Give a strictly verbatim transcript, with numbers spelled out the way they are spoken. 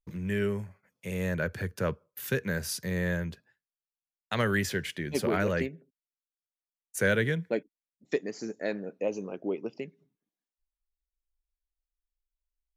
new and I picked up fitness and I'm a research dude, Like so I like weightlifting? Say that again? Like, fitness is and as in, like, weightlifting?